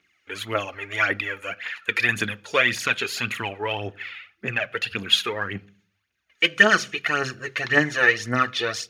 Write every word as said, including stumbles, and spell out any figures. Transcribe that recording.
as well. I mean, the idea of the, the cadenza, it plays such a central role in that particular story. It does, because the cadenza is not just